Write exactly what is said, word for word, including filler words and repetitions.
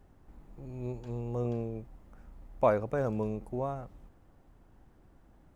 มึงปล่อยเขาไปเถอะมึงกูว่า